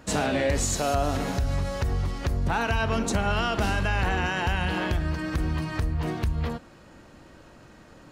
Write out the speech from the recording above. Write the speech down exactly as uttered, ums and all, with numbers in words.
산에서 바라본 저 바다